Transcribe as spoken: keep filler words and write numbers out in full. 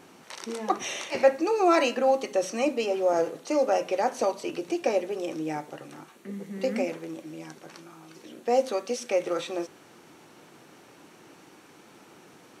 Jā. Bet nu, arī grūti tas nebija, jo cilvēki ir atsaucīgi, tikai ar viņiem jāparunā. Mm-hmm. Tikai ar viņiem jāparunā. Veicot izskaidrošanas.